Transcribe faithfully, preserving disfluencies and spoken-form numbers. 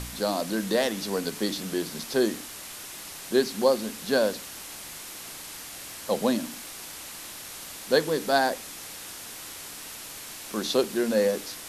jobs. Their daddies were in the fishing business too. This wasn't just a whim. They went back, forsook their nets,